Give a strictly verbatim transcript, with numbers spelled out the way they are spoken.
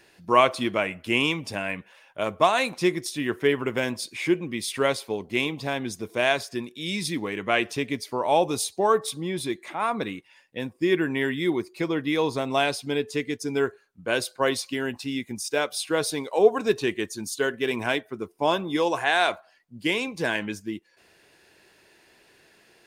brought to you by Game Time. Uh, buying tickets to your favorite events shouldn't be stressful. Game Time is the fast and easy way to buy tickets for all the sports, music, comedy, and theater near you with killer deals on last-minute tickets and their best price guarantee. You can stop stressing over the tickets and start getting hyped for the fun you'll have. Game Time is the